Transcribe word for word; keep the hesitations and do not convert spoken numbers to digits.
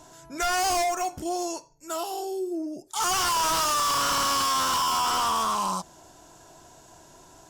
No, don't pull. No. Ah!